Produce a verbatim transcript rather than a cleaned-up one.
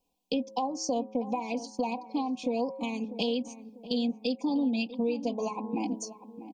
It also provides flood control and aids in economic redevelopment.